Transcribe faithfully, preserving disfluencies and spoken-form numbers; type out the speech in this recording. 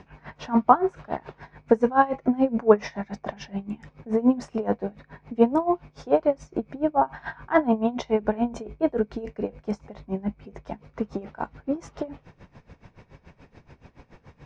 Шампанское вызывает наибольшее раздражение. За ним следуют вино, херес и пиво, а наименьшие бренди и другие крепкие спиртные напитки, такие как виски,